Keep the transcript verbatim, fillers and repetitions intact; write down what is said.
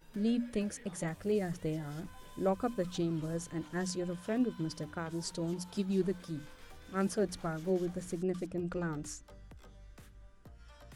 Leave things exactly as they are, lock up the chambers, and as you're a friend of Mister Carlstone's, give you the key, answered Spargo with a significant glance.